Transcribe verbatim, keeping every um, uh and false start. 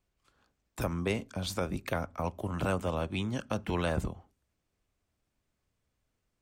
També es dedicà al conreu de la vinya a Toledo.